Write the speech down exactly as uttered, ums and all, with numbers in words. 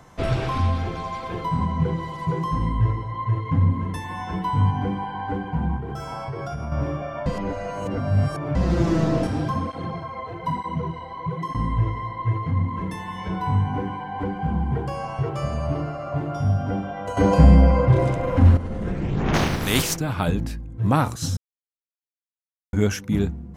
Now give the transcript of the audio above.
Nächster Halt Mars. Hörspiel